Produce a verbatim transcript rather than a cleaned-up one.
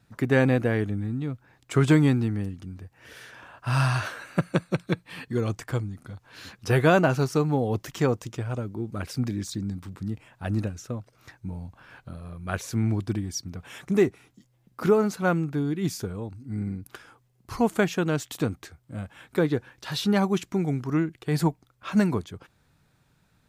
그대 안의 다이어리는요, 조정현님의 얘기인데, 아, 이걸 어떡합니까? 제가 나서서 뭐 어떻게 어떻게 하라고 말씀드릴 수 있는 부분이 아니라서 뭐 어, 말씀 못 드리겠습니다. 근데 그런 사람들이 있어요. 음, 프로페셔널 스튜던트. 그러니까 이제 자신이 하고 싶은 공부를 계속 하는 거죠.